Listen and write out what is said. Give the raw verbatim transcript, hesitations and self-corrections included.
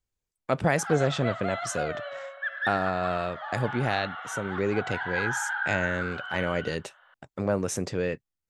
a prized possession of an episode. Uh, I hope you had some really good takeaways, and I know I did. I'm going to listen to it